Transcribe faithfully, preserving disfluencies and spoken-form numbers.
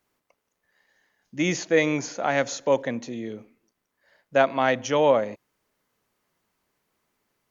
These things I have spoken to you, that my joy